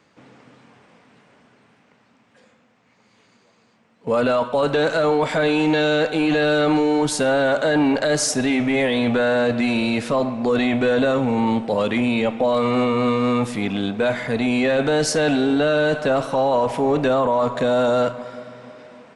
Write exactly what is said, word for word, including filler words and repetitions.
وَلَقَدْ أَوْحَيْنَا إِلَى مُوسَى أَنْ أَسْرِ بِعِبَادِي فَاضْرِبْ لَهُمْ طَرِيقًا فِي الْبَحْرِ يَبَسًا لَا تَخَافُ دَرَكًا